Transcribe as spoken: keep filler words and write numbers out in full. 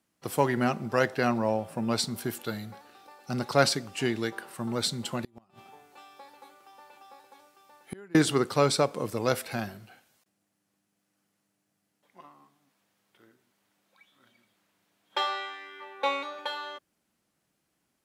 the Foggy Mountain breakdown roll from lesson fifteen, and the classic G lick from lesson twenty-one. Here it is with a close-up of the left hand. One, two, three.